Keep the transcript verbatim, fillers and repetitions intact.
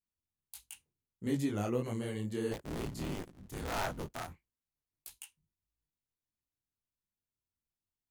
Méjìlá lọ́nà mẹ́rin jẹ́ méjìdínláàádọ́ta.